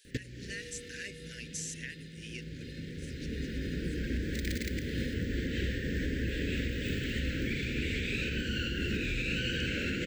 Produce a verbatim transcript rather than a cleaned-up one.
At last I find sanity in what